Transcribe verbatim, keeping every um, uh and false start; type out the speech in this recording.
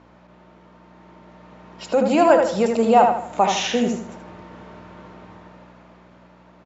Что делать, если я фашист?